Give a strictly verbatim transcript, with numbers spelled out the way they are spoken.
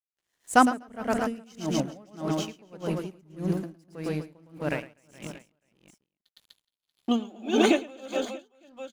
Саме практично можна очікувати від Мюнхенської конференції.